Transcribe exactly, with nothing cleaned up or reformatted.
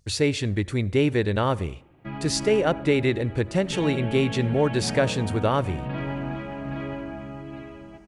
conversation between David and Avi. To stay updated and potentially engage in more discussions with Avi,